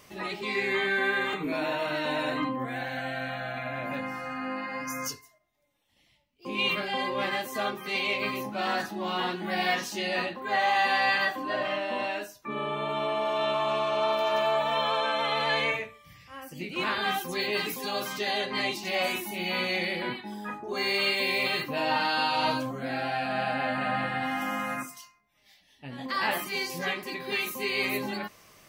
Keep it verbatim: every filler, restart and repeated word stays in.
The human breast. Even when it's something but one wretched breathless boy. As he pants with exhaustion, they chase him without rest. And as his strength decreases,